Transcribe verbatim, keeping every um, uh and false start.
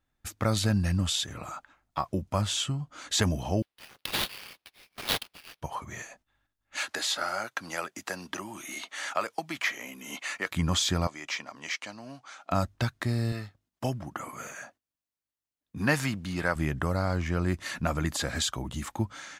v Praze nenosila a u pasu se mu hou pochvě. Tesák měl i ten druhý, ale obyčejný, jaký nosila většina měšťanů a také pobudové. Nevybíravě doráželi na velice hezkou dívku,